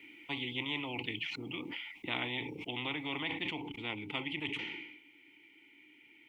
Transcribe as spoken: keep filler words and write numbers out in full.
yeni yeni ortaya çıkıyordu. Yani onları görmek de çok güzeldi. Tabii ki de çok